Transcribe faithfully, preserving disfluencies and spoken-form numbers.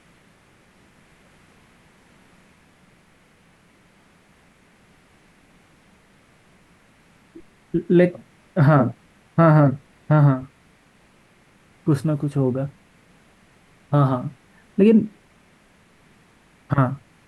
ले हाँ हाँ हाँ हाँ हाँ, कुछ ना कुछ होगा। हाँ हाँ, लेकिन हाँ